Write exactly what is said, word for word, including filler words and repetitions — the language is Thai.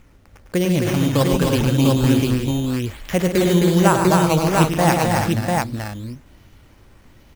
ก็ยังเห็นทำตัวปกติดีใครจะไปรู้ล่ะว่าเขาผิดแบบผิดแบบนั้น